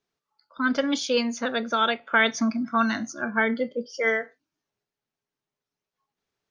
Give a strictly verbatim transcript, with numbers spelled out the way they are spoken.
Quantum machines have exotic parts and components, are hard to procure.